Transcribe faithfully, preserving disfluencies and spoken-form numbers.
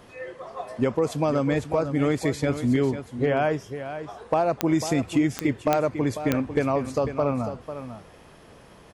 de aproximadamente quatro milhões e seiscentos mil reais para a Polícia Científica e para a Polícia Penal do Estado do Paraná.